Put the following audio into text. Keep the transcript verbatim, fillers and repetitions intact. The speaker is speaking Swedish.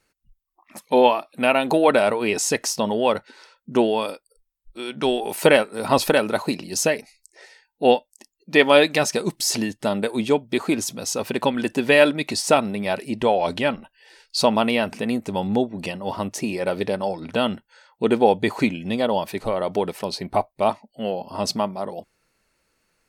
Och när han går där och är sexton år, då, då föräldrar, hans föräldrar skiljer sig. Och det var ganska uppslitande och jobbig skilsmässa, för det kom lite väl mycket sanningar i dagen som han egentligen inte var mogen att hantera vid den åldern. Och det var beskyllningar då han fick höra både från sin pappa och hans mamma då.